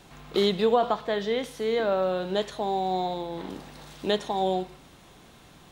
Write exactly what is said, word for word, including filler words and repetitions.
Et bureau à partager, c'est euh, mettre en, mettre en